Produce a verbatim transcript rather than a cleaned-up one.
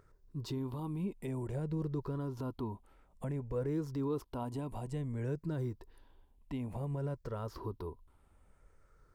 जेव्हा मी एवढ्या दूर दुकानात जातो आणि बरेच दिवस ताज्या भाज्या मिळत नाहीत, तेव्हा मला त्रास होतो.